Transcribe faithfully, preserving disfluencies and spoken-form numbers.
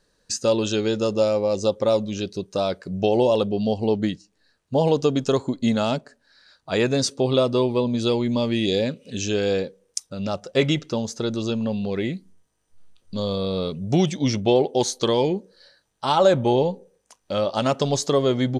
stalo, že veda dáva za pravdu, že to tak bolo alebo mohlo byť. Mohlo to byť trochu inak a jeden z pohľadov veľmi zaujímavý je, že nad Egyptom v Stredozemnom mori buď už bol ostrov, alebo a na tom ostrove vybuchol